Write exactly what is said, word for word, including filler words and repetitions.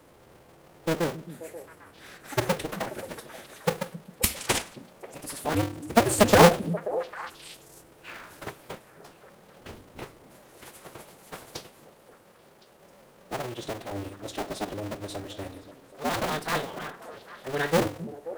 This is funny. This is a joke. Why don't you just don't tell me? Let's chat this out a little bit misunderstanding. Well, I'm not telling you. And when I do,